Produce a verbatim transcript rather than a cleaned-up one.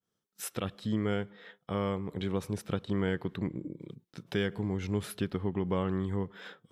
ztratíme a když vlastně ztratíme jako tu, ty jako možnosti toho globálního